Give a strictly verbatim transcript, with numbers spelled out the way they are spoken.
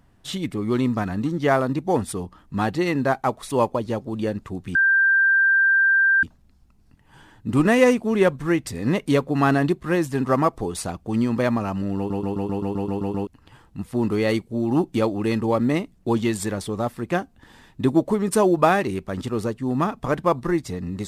ntchito yolimbana ndi njala ndiponso matenda akusowa kwa chakudya mthupi. Nduna yayikulu ya Britain yakumana ndi President Ramaphosa ku nyumba ya malamulo. Mfundo yayikulu ya ulendo wa May ochezera South Africa ndi kukhwimitsa ubale pa ntchito za chuma pakati pa Britain ndi